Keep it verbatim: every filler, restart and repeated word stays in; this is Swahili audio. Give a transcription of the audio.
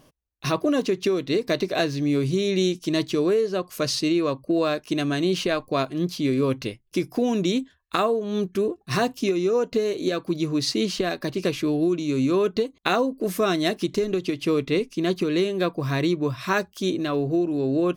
Hakuna chochote katika azimio hili kinachoweza kufasiriwa kuwa kinamaanisha kwa nchi yoyote, kikundi au mtu haki yoyote ya kujihusisha katika shughuli yoyote au kufanya kitendo chochote kinacholenga kuharibu haki na uhuru wowote